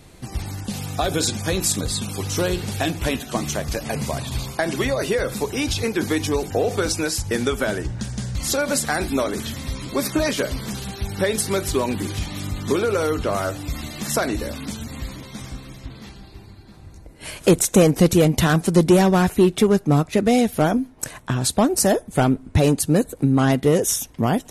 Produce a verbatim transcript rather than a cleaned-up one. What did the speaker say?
I visit Paintsmiths for trade and paint contractor advice. And we are here for each individual or business in the Valley. Service and knowledge. With pleasure. Paintsmiths Long Beach. Bulalo Drive, Sunnydale. It's ten thirty and time for the D I Y feature with Mark Jabert from our sponsor from Paintsmith Midas, right?